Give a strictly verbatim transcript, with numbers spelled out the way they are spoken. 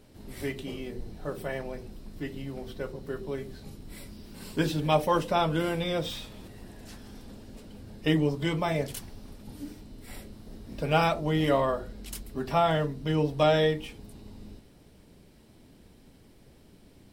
Vicki and her family. Vicki, you want to step up here, please? This is my first time doing this. He was a good man. Tonight we are retiring Bill's badge.